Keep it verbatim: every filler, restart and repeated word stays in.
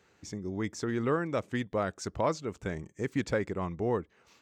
single week. So you learn that feedback's a positive thing if you take it on board.